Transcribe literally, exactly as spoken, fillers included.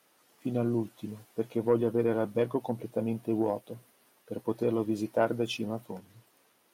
Fino all'ultimo, perché voglio avere l'albergo completamente vuoto, per poterlo visitare da cima a fondo.